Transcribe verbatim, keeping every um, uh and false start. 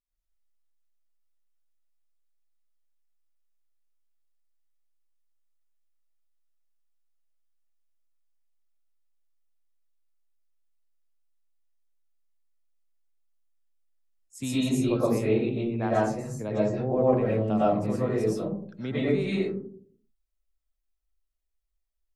Sí, sí, Sí, sí, José, José, y y gracias, gracias, gracias gracias por por preguntarme preguntarme sobre sobre eso. eso. Mire Mire que que